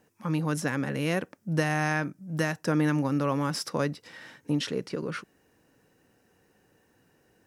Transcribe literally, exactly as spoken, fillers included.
ami hozzám elér, de, de ettől mi nem gondolom azt, hogy nincs létjogos.